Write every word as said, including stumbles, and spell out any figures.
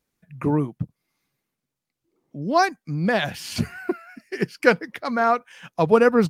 group. What mess is going to come out of whatever's